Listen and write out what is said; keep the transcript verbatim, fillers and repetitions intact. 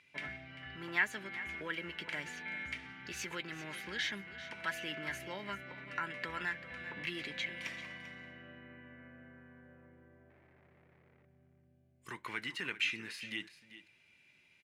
Меня зовут Оля Микитась, и сегодня мы услышим последнее слово Антона Вирича. Руководитель общины сидеть.